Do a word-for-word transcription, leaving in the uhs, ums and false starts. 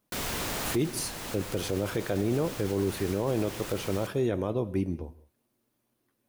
Fitz, el personaje canino, evolucionó en otro personaje llamado Bimbo.